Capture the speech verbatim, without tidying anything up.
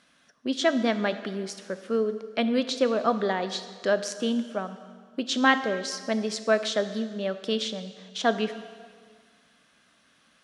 which of them might be used for food, and which they were obliged to abstain from, which matters, when this work shall give me occasion, shall be